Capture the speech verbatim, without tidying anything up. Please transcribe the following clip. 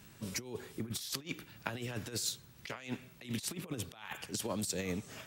Joe, he would sleep and he had this giant, he would sleep on his back, is what I'm saying.